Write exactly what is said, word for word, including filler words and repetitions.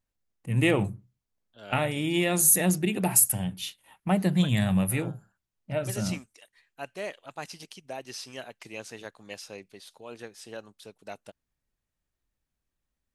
entendeu? Ah, Aí elas, elas brigam bastante, mas mas, também ama, viu? ah, Elas mas amam. assim, até a partir de que idade assim a criança já começa a ir pra escola, já, você já não precisa cuidar tanto?